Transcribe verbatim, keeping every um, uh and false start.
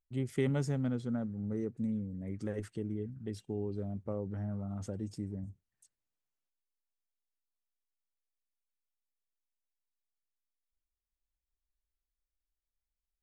जी famous है, मैंने सुना है मुंबई अपनी नाइट लाइफ के लिए, डिस्कोज हैं, पब हैं, वहाँ सारी चीज़ें हैं।